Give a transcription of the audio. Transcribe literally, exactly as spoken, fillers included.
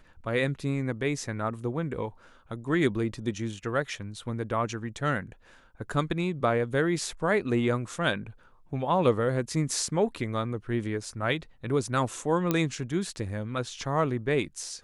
by emptying the basin out of the window, agreeably to the Jew's directions, when the Dodger returned, accompanied by a very sprightly young friend, whom Oliver had seen smoking on the previous night, and was now formally introduced to him as Charlie Bates.